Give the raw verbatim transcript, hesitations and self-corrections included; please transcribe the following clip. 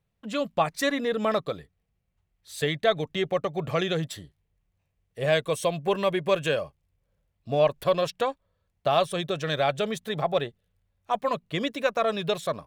ଯେଉଁ ପାଚେରି ନିର୍ମାଣ କଲେ, ସେଇଟା ଗୋଟିଏ ପଟକୁ ଢଳି ରହିଛି, ଏହା ଏକ ସମ୍ପୂର୍ଣ୍ଣ ବିପର୍ଯ୍ୟୟ! ମୋ ଅର୍ଥ ନଷ୍ଟ, ତା' ସହିତ ଜଣେ ରାଜମିସ୍ତ୍ରୀ ଭାବରେ ଆପଣ କେମିତିକା ତା'ର ନିଦର୍ଶନ